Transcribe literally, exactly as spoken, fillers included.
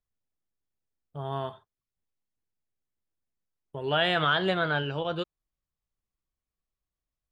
اه والله يا معلم، انا اللي هو دول.